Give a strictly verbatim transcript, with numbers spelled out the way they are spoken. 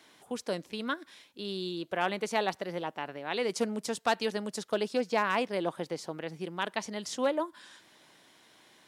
justo encima y probablemente sean las tres de la tarde, ¿vale? De hecho, en muchos patios de muchos colegios ya hay relojes de sombra, es decir, marcas en el suelo